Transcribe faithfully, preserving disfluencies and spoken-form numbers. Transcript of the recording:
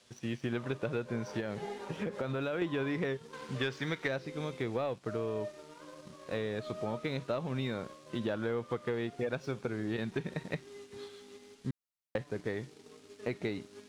Sí, sí le prestaste atención. Cuando la vi yo dije, yo sí me quedé así como que wow, pero eh, supongo que en Estados Unidos. Y ya luego fue que vi que era superviviente. Esto, ok. Ok.